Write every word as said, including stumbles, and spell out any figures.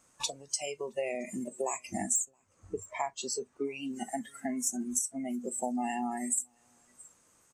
On the table there in the blackness, with patches of green and crimson swimming before my eyes.